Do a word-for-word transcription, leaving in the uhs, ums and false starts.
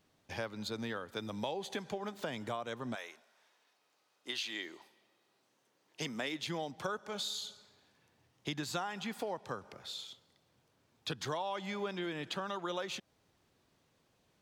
the heavens and the earth. And the most important thing God ever made is you. He made you on purpose. He designed you for a purpose, to draw you into an eternal relationship.